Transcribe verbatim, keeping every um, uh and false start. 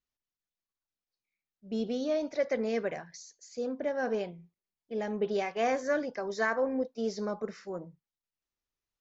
Vivia entre tenebres, sempre bevent, i l'embriaguesa li causava un mutisme profund.